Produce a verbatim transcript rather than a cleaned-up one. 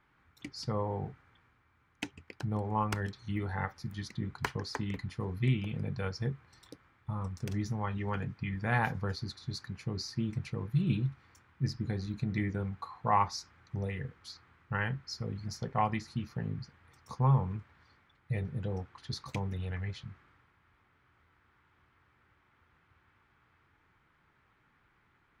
So no longer do you have to just do Control C, Control V, and it does it. Um, the reason why you want to do that versus just Control C, Control V is because you can do them cross layers, right? So you can select all these keyframes, clone, and it'll just clone the animation.